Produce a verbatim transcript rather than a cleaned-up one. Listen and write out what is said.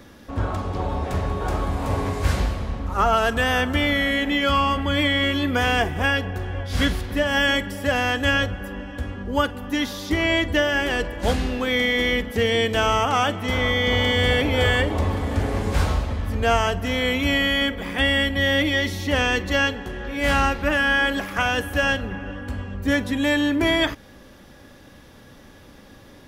أنا من يوم المهد شفتك سند، وقت الشدد أمي تنادي تنادي بحني الشجن يا بالحسن تجلي المح